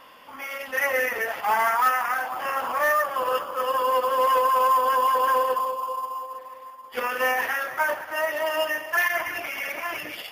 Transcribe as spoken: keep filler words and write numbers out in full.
मेरे हाथ हो तो जो रहमत